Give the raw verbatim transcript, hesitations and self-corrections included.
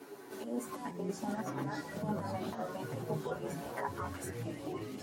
Esta es una zona fundamentalmente futbolística, aunque se tiene